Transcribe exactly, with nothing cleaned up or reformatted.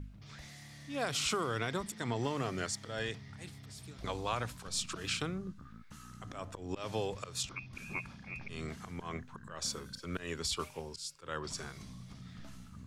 Yeah, sure, and I don't think I'm alone on this, but I, I was feeling a lot of frustration about the level of strength among progressives in many of the circles that I was in.